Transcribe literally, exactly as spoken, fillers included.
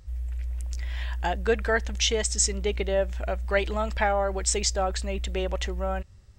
Uh, good girth of chest is indicative of great lung power, which these dogs need to be able to run